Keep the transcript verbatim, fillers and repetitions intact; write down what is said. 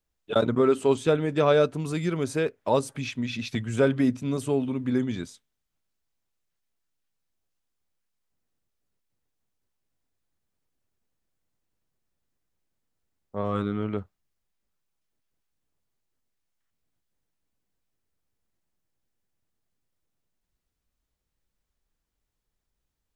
Yani böyle sosyal medya hayatımıza girmese az pişmiş işte güzel bir etin nasıl olduğunu bilemeyeceğiz. Aynen öyle.